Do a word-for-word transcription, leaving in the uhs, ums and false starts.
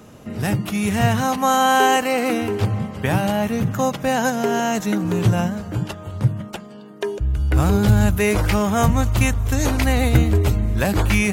Lucky है हमारे प्यार को प्यार मिला। हाँ देखो हम कितने लकी